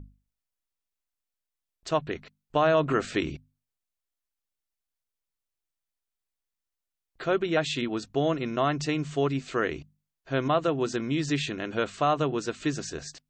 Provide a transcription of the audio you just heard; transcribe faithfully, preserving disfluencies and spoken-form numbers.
Topic: Biography. Kobayashi was born in nineteen forty-three. Her mother was a musician and her father was a physicist.